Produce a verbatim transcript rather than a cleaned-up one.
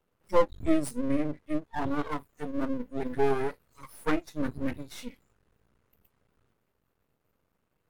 Fock is named in honor of Edmond Leguer, a French mathematician.